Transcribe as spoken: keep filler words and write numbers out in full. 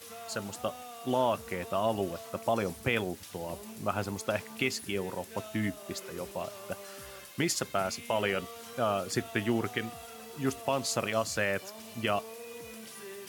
semmoista laakeeta aluetta, paljon peltoa, vähän semmoista ehkä Keski-Eurooppa-tyyppistä jopa, että missä pääsi paljon ää, sitten juurikin just panssariaseet ja